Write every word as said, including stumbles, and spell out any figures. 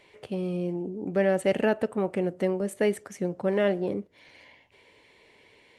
Que, bueno, hace rato como que no tengo esta discusión con alguien.